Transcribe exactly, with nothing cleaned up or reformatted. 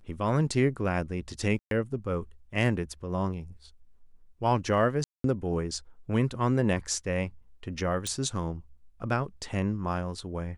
He volunteered gladly to take care of the boat and its belongings. While Jarvis and the boys went on the next day to Jarvis's home, about ten miles away.